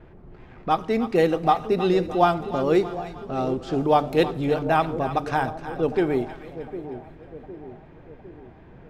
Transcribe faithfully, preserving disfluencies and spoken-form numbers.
Bản tin kể là bản tin liên quan tới uh, sự đoàn kết giữa Nam và Bắc Hàn. Thưa quý vị,